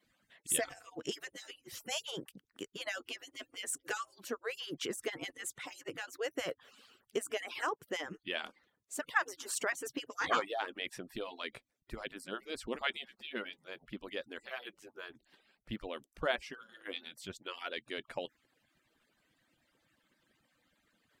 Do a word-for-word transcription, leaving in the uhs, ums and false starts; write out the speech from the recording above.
Yeah. So even though you think, you know, giving them this goal to reach is going to, and this pay that goes with it is going to help them. Yeah. Sometimes it just stresses people out. Oh, yeah. It makes them feel like, do I deserve this? What do I need to do? And then people get in their heads, and then people are pressured, and it's just not a good culture.